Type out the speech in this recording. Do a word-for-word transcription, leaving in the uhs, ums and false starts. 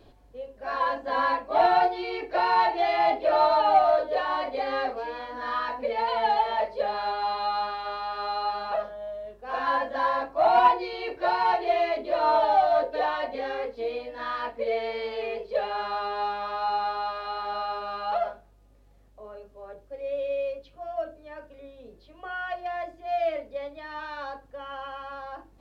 Казак коника ведет, а девчина крича. Казак коника ведет, а девчина крича. Ой, хоть клич, хоть не клич, моя серденятка.